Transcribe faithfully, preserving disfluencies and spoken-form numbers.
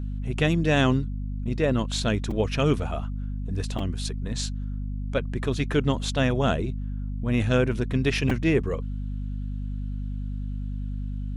He came down, he dare not say to watch over her in this time of sickness, but because he could not stay away when he heard of the condition of Deerbrook.